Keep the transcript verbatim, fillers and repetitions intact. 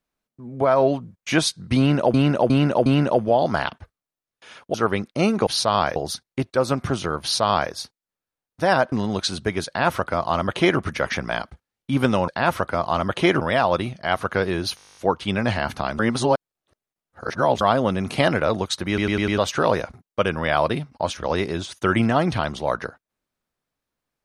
well, just being a, being a, being a, being a wall map. While preserving angle size, it doesn't preserve size. That looks as big as Africa on a Mercator projection map, even though in Africa on a Mercator in reality, Africa is fourteen and a half times. Herschel Island in Canada looks to be Australia, but in reality, Australia is thirty-nine times larger.